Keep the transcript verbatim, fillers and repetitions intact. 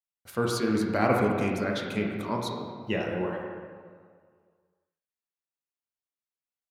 First series of Battlefield games that actually came to console. Yeah, they were.